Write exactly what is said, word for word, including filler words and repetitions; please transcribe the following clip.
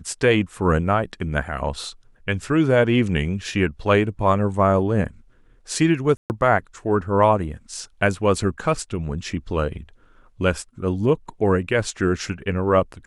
stayed for a night in the house, and through that evening she had played upon her violin, seated with her back toward her audience, as was her custom when she played, lest a look or a gesture should interrupt the